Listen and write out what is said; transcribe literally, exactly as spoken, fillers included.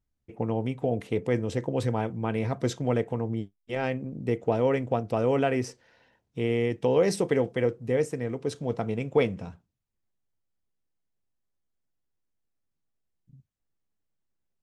económico, aunque pues no sé cómo se ma- maneja pues como la economía en- de Ecuador en cuanto a dólares, eh, todo esto, pero, pero debes tenerlo pues como también en cuenta.